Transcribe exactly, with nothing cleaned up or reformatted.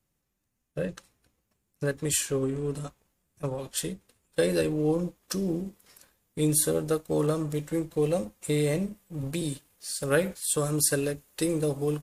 right? Let me show you the worksheet. Guys, I want to insert the column between column A and B, so, right? So I'm selecting the whole